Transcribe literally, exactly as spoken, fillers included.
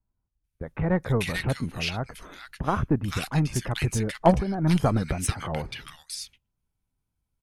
Der Karakover Schattenverlag brachte diese Einzelkapitel auch in einem Sammelband heraus.